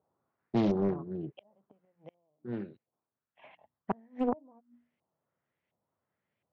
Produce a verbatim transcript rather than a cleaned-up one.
うんうあの、んうん。やられてるんで。うん。ああ、でも